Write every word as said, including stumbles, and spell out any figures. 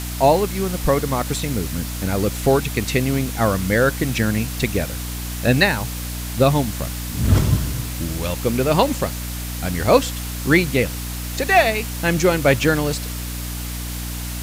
all of you in the pro-democracy movement, and I look forward to continuing our American journey together. And now, the home front. Welcome to the home front. I'm your host, Reed Galen. Today, I'm joined by journalist